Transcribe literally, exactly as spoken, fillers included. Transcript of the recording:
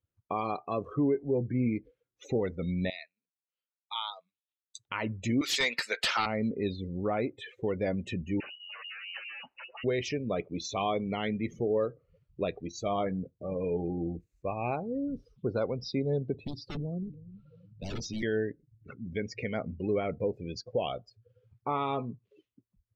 uh, of who it will be for the men. Um, I do think the time is right for them to do a situation like we saw in ninety-four, like we saw in oh five. Was that when Cena and Batista won? That was the year Vince came out and blew out both of his quads. Um,